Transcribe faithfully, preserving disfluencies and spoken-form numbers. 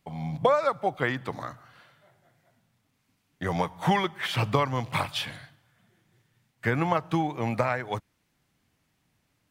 Bă, de pocăitul, mă! Eu mă culc și adorm în pace. Că numai Tu îmi dai o